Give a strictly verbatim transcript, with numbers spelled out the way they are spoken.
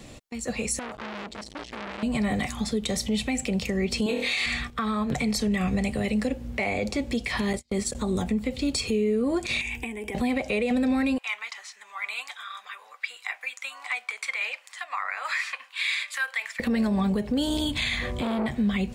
Guys, okay, so I just finished showering and then I also just finished my skincare routine. Um, and so now I'm gonna go ahead and go to bed because it is eleven fifty-two and I definitely have an eight A M in the morning and my test in the morning. Um, I will repeat everything I did today tomorrow. So thanks for coming along with me and my